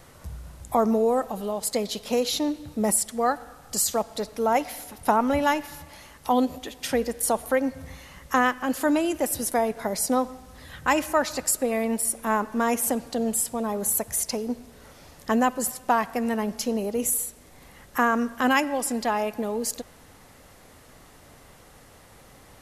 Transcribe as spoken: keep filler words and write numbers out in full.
or more of lost education, missed work, disrupted life, family life, untreated suffering. Uh, and for me, this was very personal. I first experienced uh, my symptoms when I was sixteen, and that was back in the nineteen eighties. Um, and I wasn't diagnosed